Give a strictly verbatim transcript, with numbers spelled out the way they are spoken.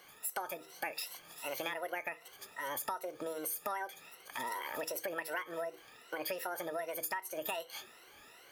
spalted birch. And if you're not a woodworker, uh, spalted means spoiled, uh, which is pretty much rotten wood. When a tree falls in the wood, as it starts to decay,